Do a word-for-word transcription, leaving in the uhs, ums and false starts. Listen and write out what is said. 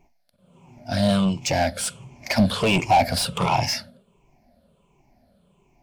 I am Jack's complete lack of surprise.